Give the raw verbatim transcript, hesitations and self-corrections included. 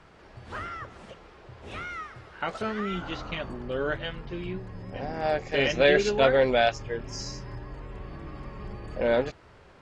How come you just can't lure him to you? Ah, because they're stubborn bastards. I don't know, I'm just